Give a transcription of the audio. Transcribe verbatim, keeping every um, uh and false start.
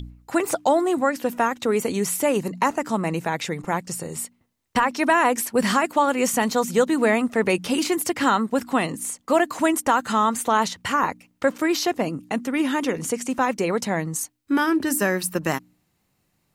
Quince only works with factories that use safe and ethical manufacturing practices. Pack your bags with high-quality essentials you'll be wearing for vacations to come with Quince. Go to quince.com slash pack for free shipping and three sixty-five day returns. Mom deserves the best.